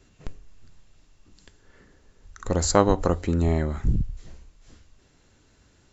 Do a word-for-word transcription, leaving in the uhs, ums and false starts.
красава про пеняева